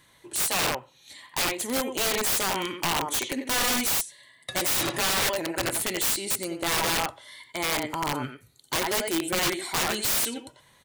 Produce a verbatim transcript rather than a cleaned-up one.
So I threw in some um, chicken thighs and some garlic, and I'm going to finish seasoning that up. And um, I like a very hearty soup,